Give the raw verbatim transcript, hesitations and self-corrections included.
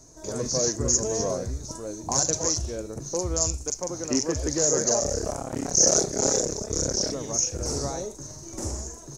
On the playground on the right. Ready. On the together. Hold on, they're probably gonna keep it together, guys. Keep it together. They're gonna rush it. Right.